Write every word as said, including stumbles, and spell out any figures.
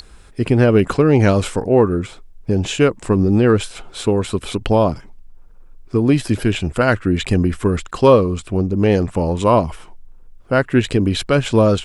It can have a clearinghouse for orders and ship from the nearest source of supply. The least efficient factories can be first closed when demand falls off. Factories can be specialized